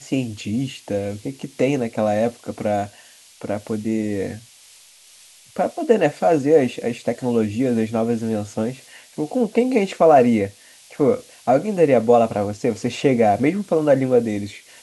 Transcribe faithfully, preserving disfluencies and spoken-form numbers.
cientista, o que que tem naquela época pra pra poder pra poder, né, fazer as as tecnologias, as novas invenções. Tipo, com quem que a gente falaria? Tipo, alguém daria bola pra você? Você chegar, mesmo falando a língua deles,